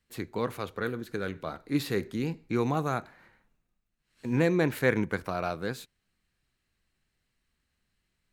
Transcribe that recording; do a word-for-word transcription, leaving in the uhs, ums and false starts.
Κόρφας, Πρέλεβιτς κτλ. Είσαι εκεί, η ομάδα ναι μεν φέρνει παιχταράδες,